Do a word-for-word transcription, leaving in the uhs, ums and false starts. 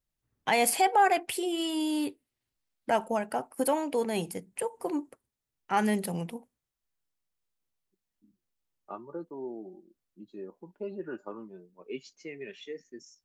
아예 세 발의 피라고 할까? 그 정도는 이제 조금 아는 정도? 아무래도 이제 홈페이지를 다루면 뭐 에이치티엠엘이나 씨에스에스